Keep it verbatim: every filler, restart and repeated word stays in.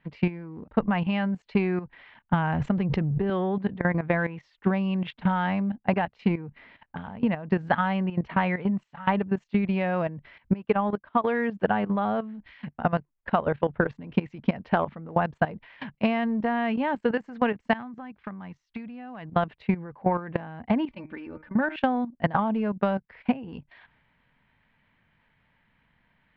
to put my hands to, uh, something to build during a very strange time. I got to, uh, you know, design the entire inside of the studio and make it all the colors that I love. I'm a colorful person, in case you can't tell from the website. And uh, yeah, so this is what it sounds like from my studio. I'd love to record uh, anything for you, a commercial, an audiobook. Hey,